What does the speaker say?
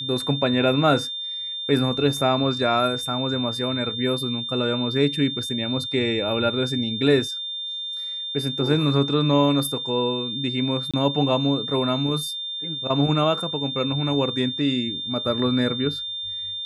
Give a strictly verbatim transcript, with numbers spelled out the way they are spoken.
dos compañeras más. Pues nosotros estábamos ya, estábamos demasiado nerviosos, nunca lo habíamos hecho y pues teníamos que hablarles en inglés. Pues entonces Uf. nosotros no nos tocó, dijimos, no, pongamos, reunamos, hagamos una vaca para comprarnos un aguardiente y matar los nervios.